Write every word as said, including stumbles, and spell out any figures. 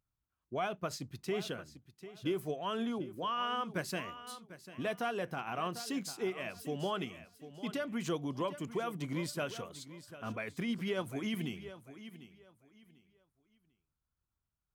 while precipitation dey for only one percent. Later, later, around six a m for morning, the temperature go drop to twelve degrees Celsius, and by three p m for evening,